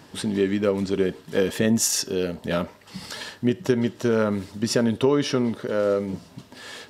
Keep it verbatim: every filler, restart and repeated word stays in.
Sind wir wieder unsere äh, Fans äh, ja, mit ein mit, äh, bisschen Enttäuschung äh,